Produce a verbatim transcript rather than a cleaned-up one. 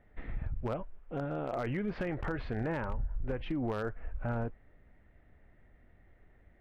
Well, uh, are you the same person now that you were uh,